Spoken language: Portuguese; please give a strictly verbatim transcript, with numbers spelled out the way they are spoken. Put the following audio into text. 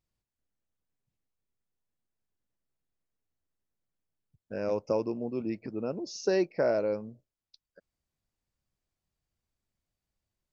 É o tal do mundo líquido, né? Não sei, cara.